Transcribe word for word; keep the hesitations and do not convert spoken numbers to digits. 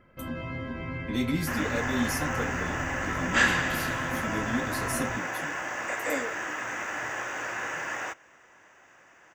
L'église de l'abbaye Saint-Albin, durant l'Égypte, fut le lieu de sa sépulture.